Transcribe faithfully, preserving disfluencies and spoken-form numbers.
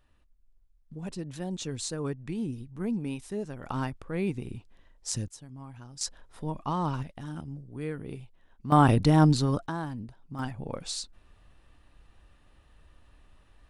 "What adventure so it be? Bring me thither, I pray thee," said Sir Marhaus, "for I am weary, my damsel and my horse."